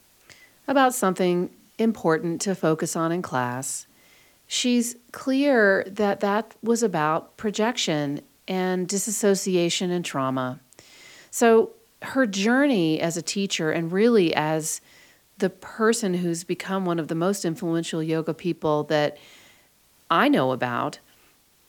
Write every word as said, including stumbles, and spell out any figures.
about something important to focus on in class. She's clear that that was about projection and disassociation and trauma. So her journey as a teacher and really as the person who's become one of the most influential yoga people that I know about